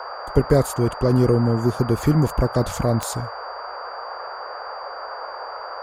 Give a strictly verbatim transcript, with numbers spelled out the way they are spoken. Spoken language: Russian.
препятствовать планируемому выходу фильма в прокат в Франции.